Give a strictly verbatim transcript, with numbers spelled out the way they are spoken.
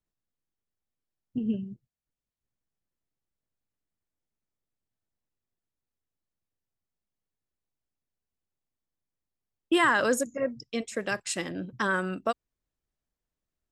Mhm. Yeah, it was a good introduction. Um, but